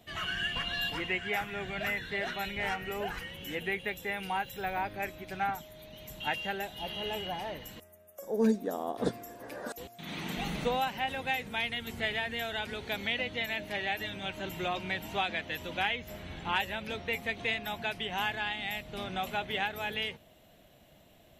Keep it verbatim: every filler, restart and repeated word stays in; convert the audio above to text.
ये देखिए हम लोगों ने शेर बन गए हम लोग। ये देख सकते हैं मास्क लगाकर कितना अच्छा लग, अच्छा लग रहा है। ओह यार। तो hello guys, my name is शहजादे और आप लोग का मेरे चैनल शहजादे यूनिवर्सल ब्लॉग में स्वागत है। तो गाइस आज हम लोग देख सकते हैं नौका बिहार आए हैं। तो नौका बिहार वाले